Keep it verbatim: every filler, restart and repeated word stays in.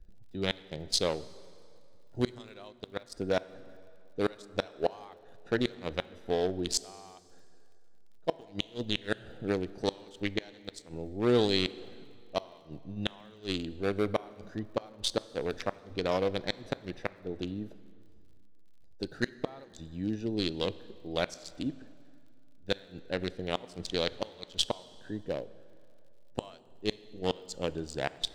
do anything. So we hunted out the rest of that, the rest of that walk, pretty uneventful. We saw a couple mule deer really close. We got into some really um, gnarly river bottom, creek bottom stuff that we're trying to get out of. And anytime you're trying to leave, the creek bottoms usually look less steep than everything else, and so you're like, oh, let's just follow the creek out. But it was a disaster.